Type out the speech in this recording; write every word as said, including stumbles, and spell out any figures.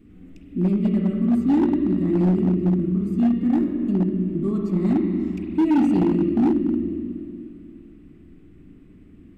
लेंगे double crochet, निकालेंगे triple crochet की तरह, इन दो चैन फिर इसे